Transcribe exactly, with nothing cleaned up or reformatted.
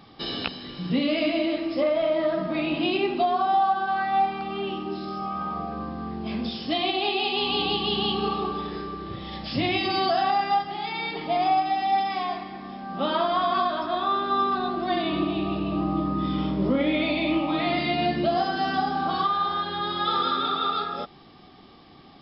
Lift every voice and sing till earth and heaven ring, ring with the heart.